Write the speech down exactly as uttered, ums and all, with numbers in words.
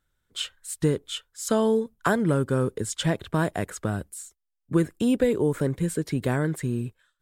stitch, sole, and logo is checked by experts. With eBay Authenticity Guarantee,